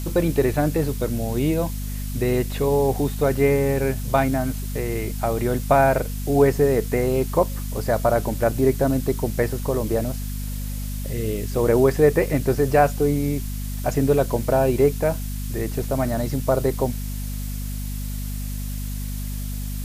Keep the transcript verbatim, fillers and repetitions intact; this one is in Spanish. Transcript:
Súper interesante, súper movido. De hecho, justo ayer Binance eh, abrió el par U S D T C O P, o sea, para comprar directamente con pesos colombianos eh, sobre U S D T. Entonces ya estoy haciendo la compra directa. De hecho, esta mañana hice un par de compras